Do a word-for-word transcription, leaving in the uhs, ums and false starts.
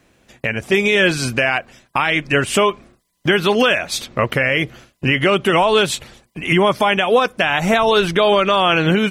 And the thing is, is that I there's so there's a list, okay? And you go through all this. You want to find out what the hell is going on and who's